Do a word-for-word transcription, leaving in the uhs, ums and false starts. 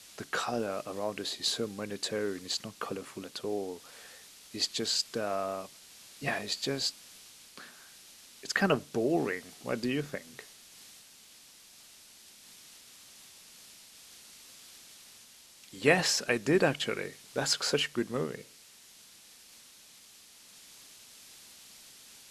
the color around us is so monotone. It's not colorful at all. It's just uh, yeah, it's just it's kind of boring. What do you think? Yes, I did actually. That's such a good movie.